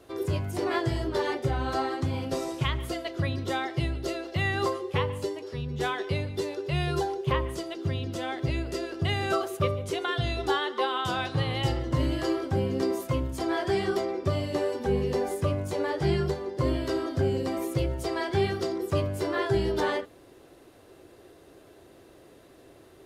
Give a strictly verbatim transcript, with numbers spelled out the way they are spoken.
Tip to my Lou, my darling. Cats in the cream jar, ooh, ooh, ooh. Cats in the cream jar, ooh, ooh, ooh. Cats in the cream jar, ooh, ooh, ooh. Skip to my Lou, my darling. Lou, Lou, skip to my Lou. Lou, Lou, skip to my Lou. Lou, Lou, skip to my Lou. Skip to my Lou, my